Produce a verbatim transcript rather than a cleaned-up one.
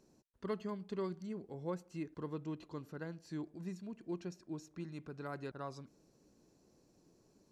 Протягом трьох днів гості проведуть конференцію, візьмуть участь у спільній педраді разом